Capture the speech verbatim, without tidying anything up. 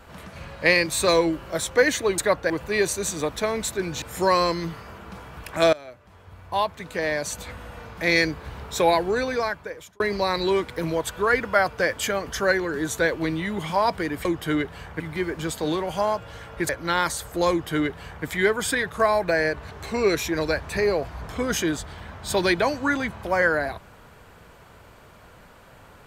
And so, especially it's got that with this, this is a tungsten from uh, Opticast. And so I really like that streamlined look. And what's great about that chunk trailer is that when you hop it, if you go to it, if you give it just a little hop, it's that nice flow to it. If you ever see a crawdad push, you know, that tail pushes, so they don't really flare out.